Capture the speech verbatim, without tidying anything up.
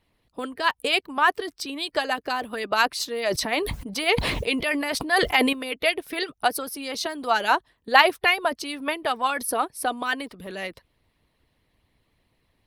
हुनका एकमात्र चीनी कलाकार होयबाक श्रेय छनि जे इंटरनेशनल एनिमेटेड फिल्म एसोसिएशन द्वारा लाइफटाइम अचीवमेंट अवार्डसँ सम्मानित भेलथि।